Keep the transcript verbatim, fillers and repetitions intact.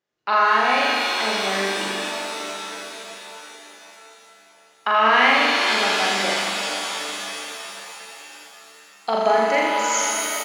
I am worthy. I am abundant. Abundance